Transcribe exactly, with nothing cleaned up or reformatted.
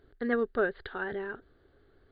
and they were both tired out.